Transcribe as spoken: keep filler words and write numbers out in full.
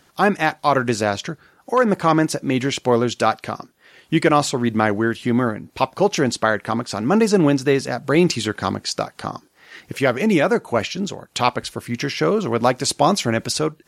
I'm at Otter Disaster, or in the comments at major spoilers dot com. You can also read my weird humor and pop culture-inspired comics on Mondays and Wednesdays at brain teaser comics dot com. If you have any other questions or topics for future shows or would like to sponsor an episode,